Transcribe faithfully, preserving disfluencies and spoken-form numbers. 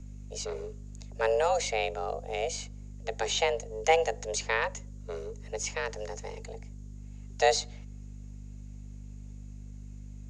Maar nocebo is, de patiënt denkt dat het hem schaadt en het schaadt hem daadwerkelijk. Dus